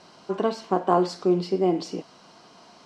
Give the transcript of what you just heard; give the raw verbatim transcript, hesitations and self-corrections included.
Altres fatals coincidències.